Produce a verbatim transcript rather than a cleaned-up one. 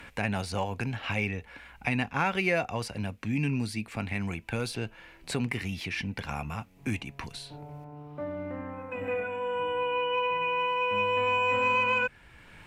deiner Sorgen heil. Eine Arie aus einer Bühnenmusik von Henry Purcell zum griechischen Drama Ödipus.